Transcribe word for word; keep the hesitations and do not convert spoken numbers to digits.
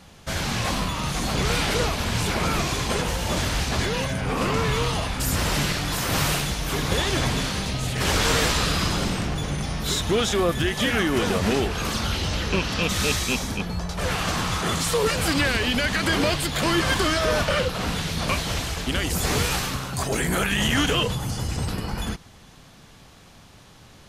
少しはできるようだのう。そいつには田舎で待つ恋人がいないよ。これが理由だ。